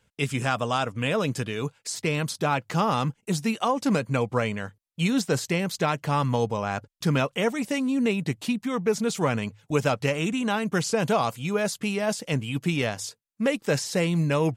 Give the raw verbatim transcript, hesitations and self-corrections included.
If you have a lot of mailing to do, Stamps dot com is the ultimate no-brainer. Use the Stamps dot com mobile app to mail everything you need to keep your business running with up to eighty-nine percent off U S P S and U P S. Make the same no